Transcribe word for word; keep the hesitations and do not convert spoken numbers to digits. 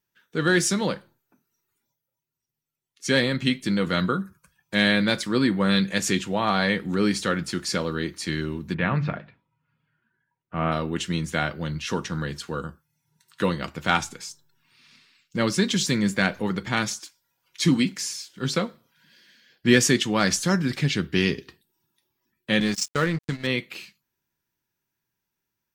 They're very similar. C I M peaked in November, and that's really when S H Y really started to accelerate to the downside, uh, which means that when short-term rates were going up the fastest. Now, what's interesting is that over the past two weeks or so, the S H Y started to catch a bid and is starting to make